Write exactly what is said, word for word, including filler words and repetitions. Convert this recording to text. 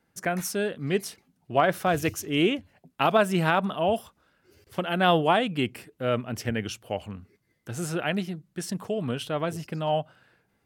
das Ganze mit Wi-Fi sechs E, aber sie haben auch von einer Y-Gig-Antenne ähm, gesprochen. Das ist eigentlich ein bisschen komisch, da weiß ich genau,